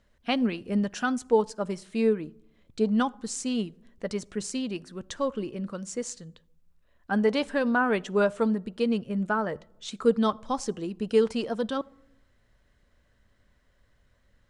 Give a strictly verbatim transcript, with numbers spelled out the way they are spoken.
Henry, in the transports of his fury, did not perceive that his proceedings were totally inconsistent, and that if her marriage were from the beginning invalid, she could not possibly be guilty of adultery.